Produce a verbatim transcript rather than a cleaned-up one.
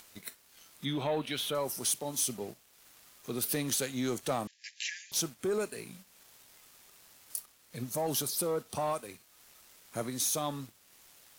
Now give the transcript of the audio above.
You hold yourself responsible for the things that you have done. Accountability involves a third party having some